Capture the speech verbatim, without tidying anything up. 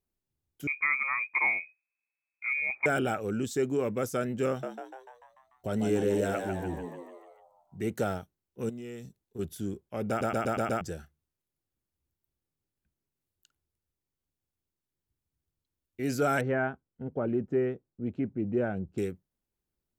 Ala Olusegun Obasanjo kwanyere ya ugwu dịka onye otu ọdaraja. Ịzụ ahịa nkwalite Wikipedia nke